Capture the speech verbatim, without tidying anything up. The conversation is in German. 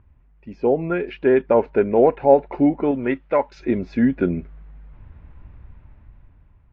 Die Sonne steht auf der Nordhalbkugel mittags im Süden.